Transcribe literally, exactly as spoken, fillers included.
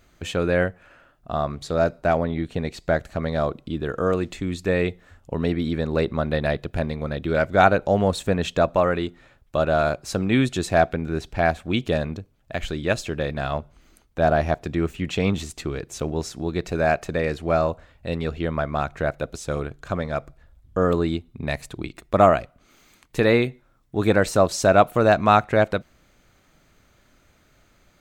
show there. Um, so that, that one you can expect coming out either early Tuesday or maybe even late Monday night, depending when I do it. I've got it almost finished up already, but uh, some news just happened this past weekend, actually yesterday now, that I have to do a few changes to it. So we'll we'll get to that today as well, and you'll hear my mock draft episode coming up early next week. But all right, today we'll get ourselves set up for that mock draft.